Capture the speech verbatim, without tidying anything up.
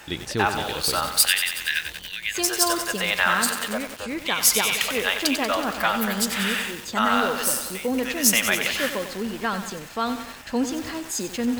领袖级别的会议。新州警察局局长表示，正在调查一名女子前男友所提供的证据是否足以让警方重新开启针对